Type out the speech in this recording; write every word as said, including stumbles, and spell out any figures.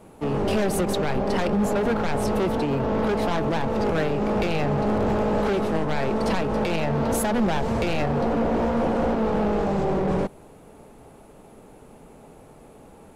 Care six right, tightens overcrest fifty, quick five left, brake, and quick four right, tight, and seven left, and